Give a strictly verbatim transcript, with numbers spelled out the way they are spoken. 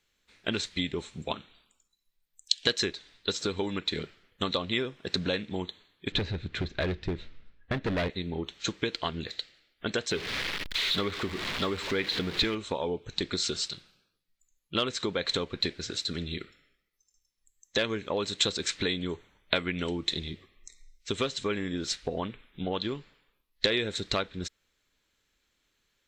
and a speed of one. That's it. That's the whole material. Now down here, at the blend mode, you just have to choose additive, and the lighting mode should be at unlit. And that's it. Now we've, now we've created the material for our particular system. Now let's go back to our particular system in here. Then we'll also just explain you every node in here. So first of all, you need a spawn module. There you have to type in a